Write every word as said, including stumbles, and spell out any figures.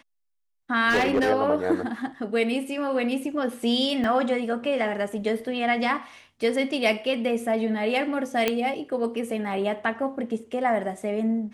Y ahí Ay, voy en la no, mañana. buenísimo, buenísimo. Sí, no, yo digo que la verdad, si yo estuviera allá, yo sentiría que desayunaría, almorzaría y como que cenaría tacos, porque es que la verdad se ven